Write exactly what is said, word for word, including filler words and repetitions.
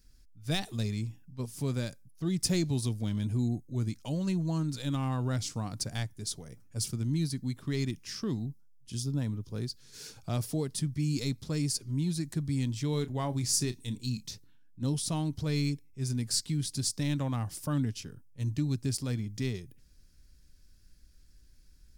that lady, but for that three tables of women who were the only ones in our restaurant to act this way. As for the music, we created True, which is the name of the place, uh, for it to be a place music could be enjoyed while we sit and eat. No song played is an excuse to stand on our furniture and do what this lady did.